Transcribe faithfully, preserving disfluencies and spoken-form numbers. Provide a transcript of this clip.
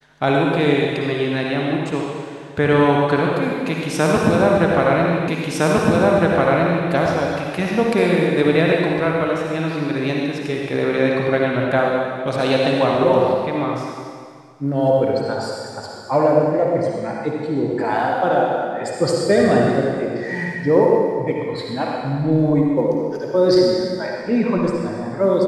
algo que, que me llenaría mucho, pero creo que, que quizás lo pueda preparar en, que quizás lo pueda preparar en mi casa. ¿Qué, qué es lo que debería de comprar? ¿Cuáles serían los ingredientes que, que debería de comprar en el mercado? O sea, ya tengo arroz, ¿qué más? No, pero estás, estás hablando con la persona equivocada para estos temas. Yo de cocinar muy poco. Yo te puedo decir, trae frijoles, trae arroz,